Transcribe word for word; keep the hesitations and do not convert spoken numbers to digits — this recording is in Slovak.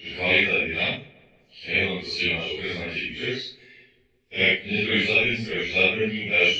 kvalita vína, hej, len to si máš okres na tiež, tak netrobíš za deň, spravíš za dva dní, dáš